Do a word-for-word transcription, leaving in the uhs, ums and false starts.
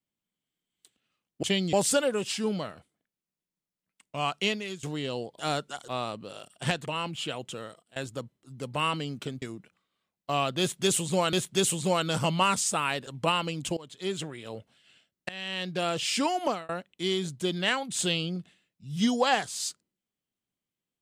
Well, Senator Schumer uh, in Israel uh, uh, had the bomb shelter as the the bombing continued. Uh, this this was on this this was on the Hamas side, bombing towards Israel, and uh, Schumer is denouncing U S